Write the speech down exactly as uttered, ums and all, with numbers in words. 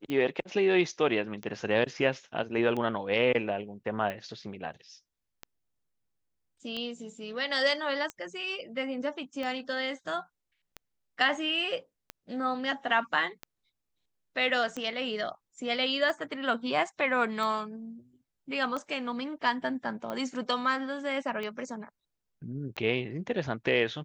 y ver que has leído historias. Me interesaría ver si has, has leído alguna novela, algún tema de estos similares. Sí, sí, sí. Bueno, de novelas casi de ciencia ficción y todo esto, casi no me atrapan, pero sí he leído. Sí he leído hasta trilogías, pero no, digamos que no me encantan tanto. Disfruto más los de desarrollo personal. Mm, Ok, es interesante eso.